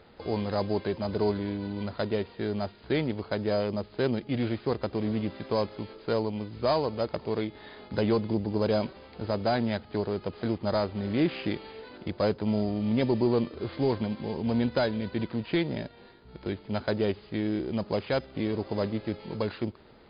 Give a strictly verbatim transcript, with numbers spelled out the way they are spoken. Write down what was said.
Он работает над ролью, находясь на сцене, выходя на сцену, и режиссер, который видит ситуацию в целом из зала, да, который дает, грубо говоря, задание актеру. Это абсолютно разные вещи, и поэтому мне бы было сложным моментальное переключение, то есть находясь на площадке, руководить большим